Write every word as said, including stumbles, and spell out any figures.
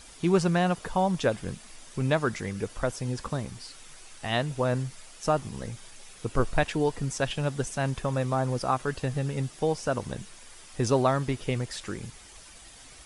He was a man of calm judgment who never dreamed of pressing his claims, and when, suddenly, the perpetual concession of the San Tome mine was offered to him in full settlement, his alarm became extreme.